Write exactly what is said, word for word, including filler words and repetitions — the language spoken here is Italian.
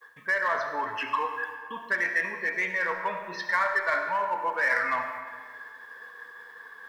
L'impero asburgico, tutte le tenute vennero confiscate dal nuovo governo.